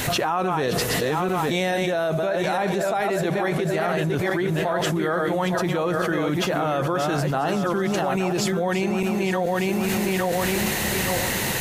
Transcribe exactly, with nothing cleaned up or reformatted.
out of it. And uh, but I've decided to break it down into three parts. We are going to go through uh, verses nine through twenty this morning.